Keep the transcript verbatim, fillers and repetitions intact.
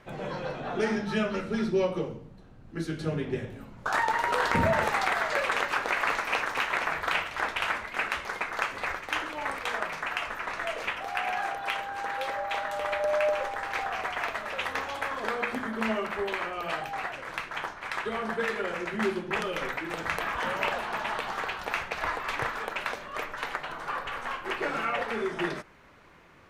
Ladies and gentlemen, please welcome Mister Tony Daniel. Well, keep it going for uh, Darth Vader and Wheels of Blood. You know? What kind of outfit is this?